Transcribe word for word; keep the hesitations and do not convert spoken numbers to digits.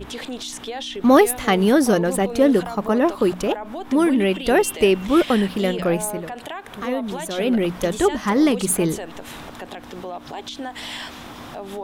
মই স্থানীয় জনজাতীয় লোকসকলৰ সৈতে মোৰ নৃত্যৰ ষ্টেপবোৰ অনুশীলন কৰিছিলোঁ আৰু নিজৰে নৃত্যটো ভাল লাগিছিল।